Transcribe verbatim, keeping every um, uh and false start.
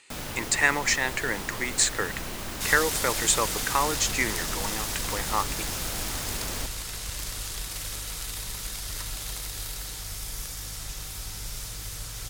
In tam o' shanter and tweed skirt, Carol felt herself a college junior going out to play hockey.